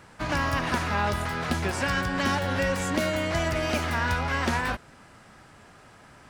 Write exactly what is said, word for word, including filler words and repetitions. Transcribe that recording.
My house, 'cause I'm not listening.